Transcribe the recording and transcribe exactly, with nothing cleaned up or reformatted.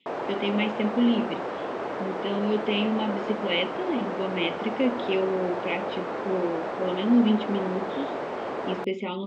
Eu tenho mais tempo livre. Então eu tenho uma bicicleta ergométrica que eu pratico pelo menos vinte minutos, em especial no